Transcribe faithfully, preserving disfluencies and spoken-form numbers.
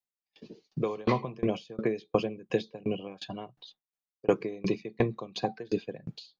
Veurem a continuació que disposem de tres termes relacionats, però que identifiquen conceptes diferents.